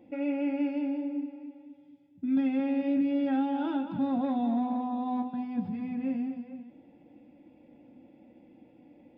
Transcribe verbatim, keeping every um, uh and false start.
मेरी आँखों में फिर